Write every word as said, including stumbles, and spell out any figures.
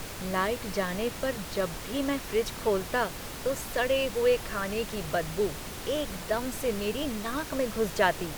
Light जाने पर जब भी मैं फ्रिज खोलता तो सड़े हुए खाने की बदबू एकदम से मेरी नाक में घुस जाती।